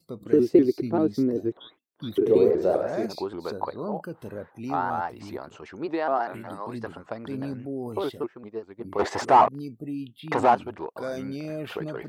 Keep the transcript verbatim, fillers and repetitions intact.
попросил Синиста, и в третий раз Соломка торопливо ответил: «Ты не бойся, я не прийти, конечно,